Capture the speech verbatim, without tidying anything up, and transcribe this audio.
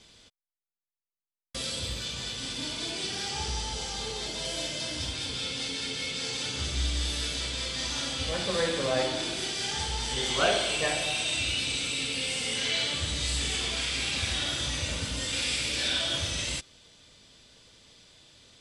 Right to right to right. Lead left, yeah.